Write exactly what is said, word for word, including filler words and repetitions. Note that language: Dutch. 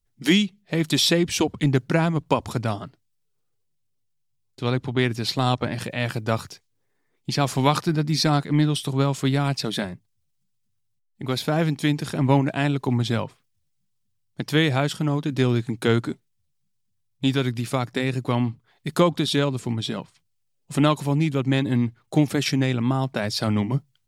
Wie heeft de zeepsop in de pruimenpap gedaan? Terwijl ik probeerde te slapen en geërgerd dacht, je zou verwachten dat die zaak inmiddels toch wel verjaard zou zijn. Ik was vijfentwintig en woonde eindelijk op mezelf. Met twee huisgenoten deelde ik een keuken. Niet dat ik die vaak tegenkwam, ik kookte zelden voor mezelf. Of in elk geval niet wat men een conventionele maaltijd zou noemen,